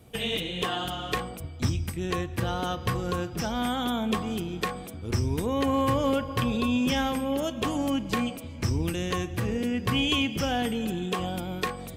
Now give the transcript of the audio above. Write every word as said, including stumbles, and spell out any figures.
एक टाप कांदी रोटियां वो दूजी उड़क दी बड़िया।